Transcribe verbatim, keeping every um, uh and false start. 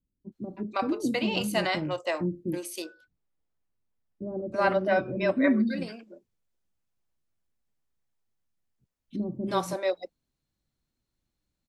Uma puta Uma puta experiência, experiência, né, no né, hotel em si. em si. Lá no hotel Lá no é, hotel, é meu, muito é muito lindo. lindo. Nossa, Nossa, meu,